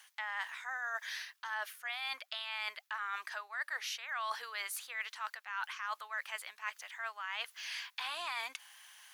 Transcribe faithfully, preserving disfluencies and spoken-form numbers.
uh, her uh, friend and um, co-worker Cheryl, who is here to talk about how the work has impacted her life. And